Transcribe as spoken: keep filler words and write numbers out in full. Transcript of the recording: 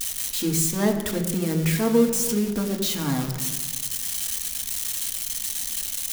She slept with the untroubled sleep of a child.